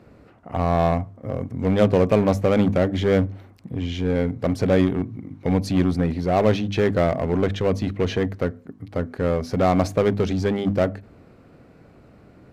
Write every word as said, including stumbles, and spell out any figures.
A on měl to letadlo nastavený tak, že, že tam se dají pomocí různých závažíček a, a odlehčovacích plošek, tak, tak se dá nastavit to řízení tak,